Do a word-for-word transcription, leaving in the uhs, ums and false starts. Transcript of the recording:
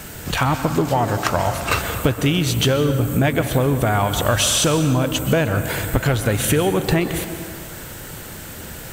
top of the water trough, but these Job Megaflow valves are so much better because they fill the tank